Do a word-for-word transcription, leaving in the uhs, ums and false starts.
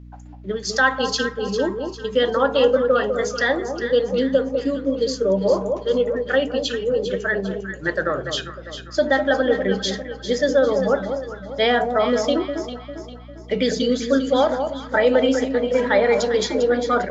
It will start teaching to you. If you are not able to understand, you can give the cue to this robot, then it will try teaching you in different methodology. So that level it reached. This is a robot. They are promising. It is useful for primary, secondary, higher education, even for